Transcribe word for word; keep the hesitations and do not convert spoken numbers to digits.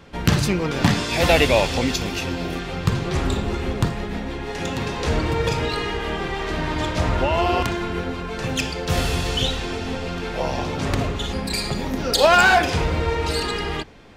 그 친구는 팔다리가 거미처럼 길고. 와. 와. 와.